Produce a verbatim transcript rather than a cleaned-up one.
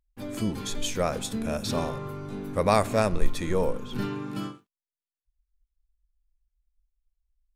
Fuchs strives to pass on, from our family to yours.